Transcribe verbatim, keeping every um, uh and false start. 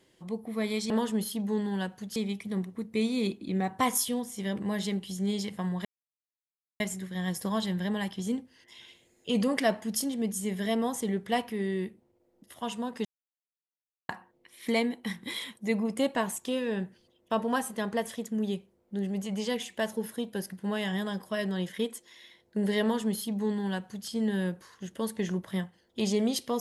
Beaucoup voyagé. Moi, je me suis dit: «Bon, non, la poutine» j'ai vécu dans beaucoup de pays et et ma passion, c'est vraim moi, j'aime cuisiner, j'ai enfin, mon rêve, c'est d'ouvrir un restaurant, j'aime vraiment la cuisine et donc la poutine, je me disais vraiment: «C'est le plat que franchement, que flemme de goûter» parce que, heu, enfin, pour moi, c'était un plat de frites mouillé. Donc je me disais déjà que je suis pas trop frites parce que pour moi, il y a rien d'incroyable dans les frites. Donc vraiment, je me suis dit: «Bon, non, la poutine, heu, je pense que je loupe rien» et j'ai mis, je pense